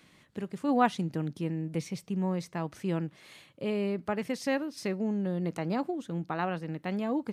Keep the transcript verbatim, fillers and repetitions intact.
pero que fue Washington quien desestimó esta opción. Eh, parece ser, según Netanyahu, según palabras de Netanyahu, que